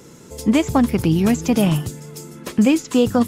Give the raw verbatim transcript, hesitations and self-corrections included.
This one could be yours today. This vehicle